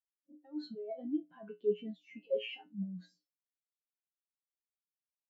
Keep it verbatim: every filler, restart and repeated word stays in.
Elsewhere, a new publication triggered sharp moves.